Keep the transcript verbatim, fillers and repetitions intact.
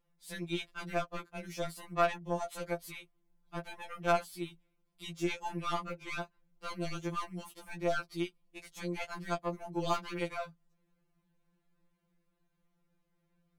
संगीत अध्यापक अनुशासन बारे बहुत सख्त सी ਅਤੇ ਮੈਨੂੰ ਡਰ ਸੀ ਕਿ ਜੇ ਉਹ ਨਾ ਬਦਲਿਆ ਤਾਂ ਨੌਜਵਾਨ ਮੁਫਤ ਵਿਦਿਆਰਥੀ ਇੱਕ ਚੰਗੇ ਅਧਿਆਪਕ ਨੂੰ ਗੁਆ ਦੇਵੇਗਾ।